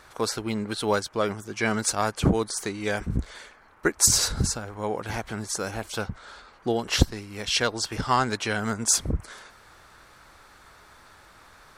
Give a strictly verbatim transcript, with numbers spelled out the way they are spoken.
Of course, the wind was always blowing from the German side towards the uh, Brits, so well, what would happen is they'd have to launch the uh, shells behind the Germans.